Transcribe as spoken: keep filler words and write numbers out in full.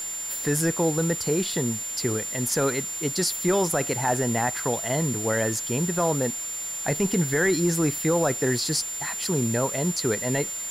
physical limitation to it. And so it, it just feels like it has a natural end, whereas game development, I think, can very easily feel like there's just actually no end to it. And I,